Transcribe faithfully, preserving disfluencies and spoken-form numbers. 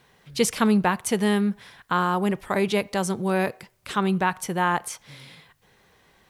just coming back to them. Uh, when a project doesn't work, coming back to that.